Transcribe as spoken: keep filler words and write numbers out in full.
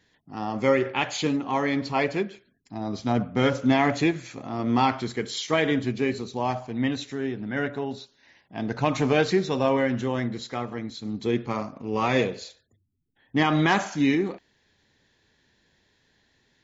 uh, very action-orientated. Uh, there's no birth narrative. Uh, Mark just gets straight into Jesus' life and ministry and the miracles and the controversies, although we're enjoying discovering some deeper layers. Now, Matthew